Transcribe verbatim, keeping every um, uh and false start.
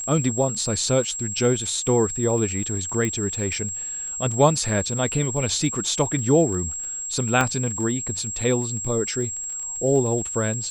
Only once I searched through Joseph's store of theology to his great irritation, and once, Hareton, I came upon a secret stock in your room, some Latin and Greek and some tales and poetry, all old friends.